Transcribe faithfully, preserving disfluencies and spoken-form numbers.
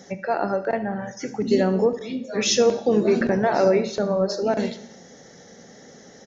ikaboneka ahagana hasi kugira ngo irusheho kumvikana abayisoma basobanukirwe